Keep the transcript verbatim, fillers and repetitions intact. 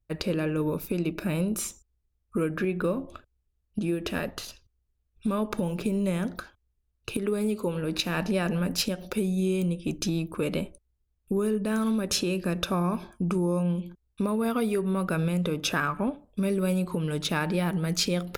Jatelo lobo Philippines, Rodrigo Duterte, ma opong ki nek ki lweny i kom lucat yat ma cik pe yeni kiti kwede. Wel dano ma tye ka to dwong ma weko yub ma gament ocako me lweny i kom lucat yat ma cik